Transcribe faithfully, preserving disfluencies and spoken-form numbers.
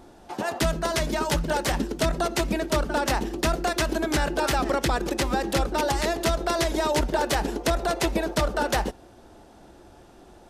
Tortale ya urtada, torta tukini tortada, torta katını mertada, bro partik ve tortale, tortale ya urtada, torta tukini tortada.